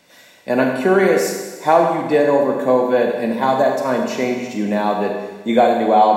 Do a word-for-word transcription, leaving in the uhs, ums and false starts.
And I'm curious how you did over COVID and how that time changed you now that you got a new album.